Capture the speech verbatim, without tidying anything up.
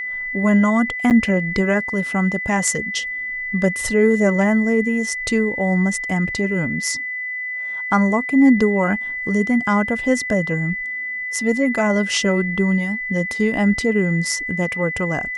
were not entered directly from the passage, but through the landlady's two almost empty rooms. Unlocking a door leading out of his bedroom, Svidrigailov showed Dunya the two empty rooms that were to let.